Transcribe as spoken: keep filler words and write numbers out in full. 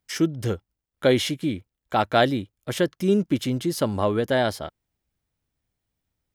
शुध्द, कैशिकी, काकाली अशा तीन पिचिंची संभाव्यताय आसा.